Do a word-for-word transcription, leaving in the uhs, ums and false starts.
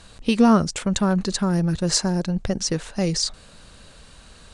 He glanced from time to time at her sad and pensive face.